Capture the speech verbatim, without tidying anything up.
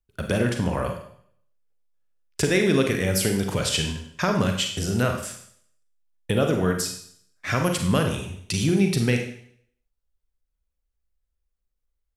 a better tomorrow. Today we look at answering the question, how much is enough? In other words, how much money do you need to make